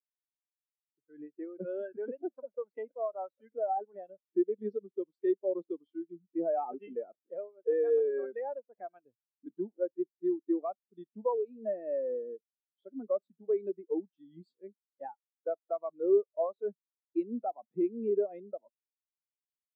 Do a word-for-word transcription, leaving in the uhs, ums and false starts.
Selvfølgelig. Det er jo noget, det er jo lidt som at stå på skateboard og cykle og alt muligt andet. Det er lidt ligesom at stå på skateboard og stå på cykel. Det har jeg aldrig lært. Ja, jo, så kan man jo lære det, så kan man det. Men du, det, det, det, er jo, det er jo ret, fordi du var jo en af, så kan man godt sige, du var en af de O G's, ikke? Ja. Der, der var med også, inden der var penge i det, og inden der var